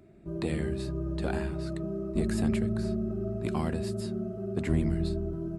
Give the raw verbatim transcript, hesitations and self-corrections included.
dares to ask. The eccentrics, the artists, the dreamers,